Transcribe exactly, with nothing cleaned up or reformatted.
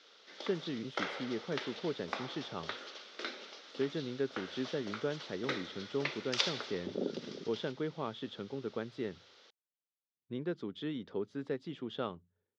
甚至允许企业快速扩展新市场。随着您的组织在云端采用旅程中不断向前，妥善规划是成功的关键。您的组织已投资在技术上，